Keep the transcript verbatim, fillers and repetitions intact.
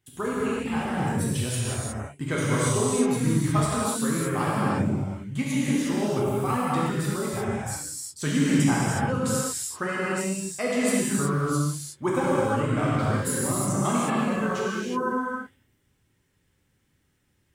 Spray paint pattern is just right, because Rust-Oleum's new Custom Spray five ninety gives you control with five different spray patterns, so you can tackle nooks, crannies, edges, and curves without worrying about drips, runs, uneven temperature, or